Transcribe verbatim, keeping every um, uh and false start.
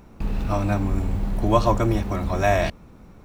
เอาหน้ามือกูว่าเขาก็มีเหตุผลของเขาแหละ